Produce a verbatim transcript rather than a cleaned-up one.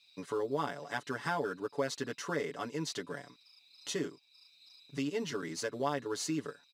for a while after Howard requested a trade on Instagram. two. The injuries at wide receiver.